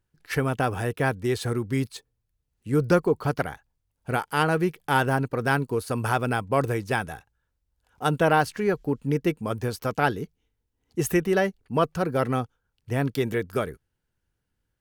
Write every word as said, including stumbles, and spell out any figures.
क्षमता भएका देशहरूबिच युद्धको खतरा र आणविक आदानप्रदानको सम्भावना बढ्दै जाँदा अन्तर्राष्ट्रिय कूटनीतिक मध्यस्थताले स्थितिलाई मत्थर गर्न ध्यान केन्द्रित गऱ्यो।